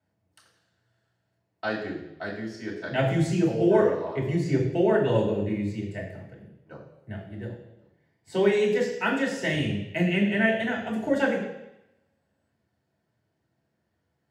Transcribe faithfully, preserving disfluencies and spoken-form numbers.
I do. I do see a tech. Now, if you see a Ford, if you see a Ford logo, do you see a tech company? No. No, you don't. So it just, I'm just saying, and and and I and I, of course I think